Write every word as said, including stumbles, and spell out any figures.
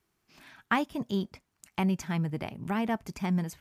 I can eat any time of the day, right up to ten minutes